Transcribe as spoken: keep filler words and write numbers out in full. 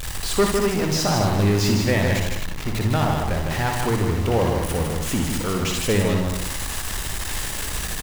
Swiftly and silently as he vanished, he could not have been halfway to the door before the thief urged failing,